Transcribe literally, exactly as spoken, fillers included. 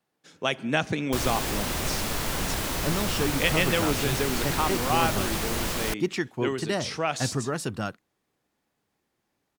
like nothing was off limits. And they'll show you and, and there was a, there was a camaraderie. There was a, Get your quote there was today a trust. At Progressive dot com.